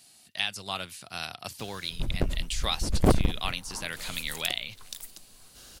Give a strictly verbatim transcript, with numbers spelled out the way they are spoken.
adds a lot of uh, authority and, and trust to audiences that are coming your way.